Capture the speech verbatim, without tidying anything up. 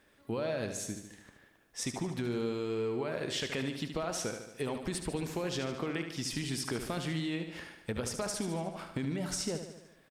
Ouais, c'est, c'est cool de... Ouais, chaque année qui passe. Et en plus, pour une fois, j'ai un collègue qui suit jusqu'à fin juillet. Et ben, c'est pas souvent, mais merci à